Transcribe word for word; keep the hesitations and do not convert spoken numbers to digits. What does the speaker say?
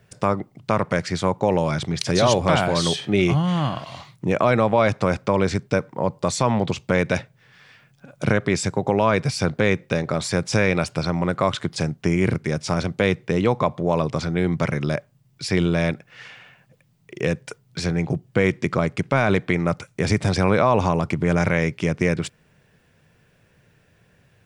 tarpeeksi isoa koloa edes, mistä se jauho olisi voinut. Niin. Ja ainoa vaihtoehto oli sitten ottaa sammutuspeite, repiä se koko laite sen peitteen kanssa sieltä seinästä semmoinen kaksikymmentä senttiä irti, että sai sen peitteen joka puolelta sen ympärille silleen, että se niinku peitti kaikki päällipinnat ja sittenhän siellä oli alhaallakin vielä reikiä tietysti.